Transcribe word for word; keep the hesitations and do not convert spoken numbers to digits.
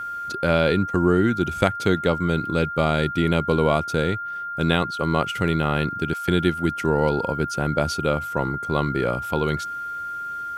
Uh, in Peru, the de facto government led by Dina Boluarte announced on March twenty-ninth the definitive withdrawal of its ambassador from Colombia following